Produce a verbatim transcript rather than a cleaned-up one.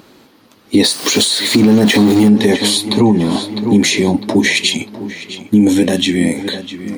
Jest przez chwilę naciągnięty jak strunia, nim się ją puści, nim wyda dźwięk.